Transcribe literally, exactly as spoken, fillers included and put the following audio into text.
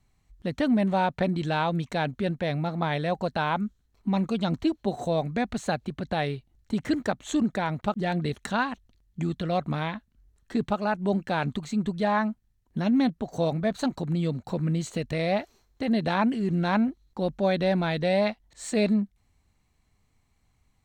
และถึงแม้นว่าแผ่นดินลาวมีการเปลี่ยนแปลงมากมายแล้วก็ตามมันก็ยังถูกปกครองแบบประชาธิปไตยที่ขึ้นกับศูนย์กลางพรรคอย่างเด็ดขาดอยู่ตลอดมาคือพรรครัฐบงการทุกสิ่งทุกอย่างนั้นแม่นปกครองแบบสังคมนิยมคอมมิวนิสต์แท้ๆแต่ในด้านอื่นนั้นก็ปล่อยแดหมายแดเช่น